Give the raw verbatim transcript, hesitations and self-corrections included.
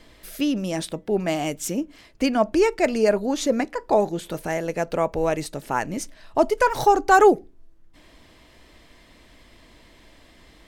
φήμη, ας το πούμε έτσι, την οποία καλλιεργούσε με κακόγουστο, θα έλεγα, τρόπο ο Αριστοφάνης, ότι ήταν χορταρού.